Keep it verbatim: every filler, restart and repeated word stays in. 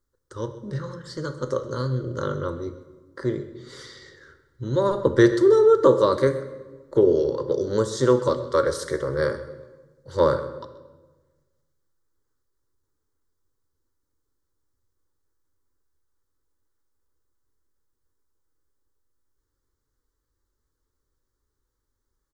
突拍子なこと、なんだろうな、びっくり。まあ、やっぱベトナムとか結構、やっぱ面白かったですけどね。はい。